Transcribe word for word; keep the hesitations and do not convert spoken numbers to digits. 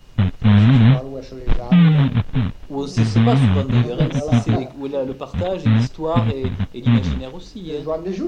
Ou c'est pas souvent d'ailleurs, c'est le partage et l'histoire et, et l'imaginaire aussi. Hein.